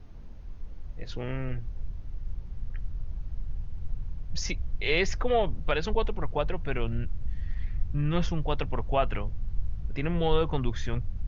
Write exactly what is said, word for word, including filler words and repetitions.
Es un... Sí, es como... Parece un cuatro por cuatro, pero no es un cuatro por cuatro. Tiene un modo de conducción